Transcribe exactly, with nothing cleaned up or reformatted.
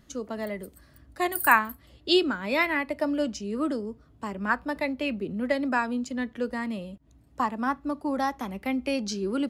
చూపగలడు. కనుక ఈ మాయా నాటకంలో జీవుడు పరమాత్మ కంటే భిన్నుడని భావించినట్లుగానే పరమాత్మ కూడా తనకంటే జీవులు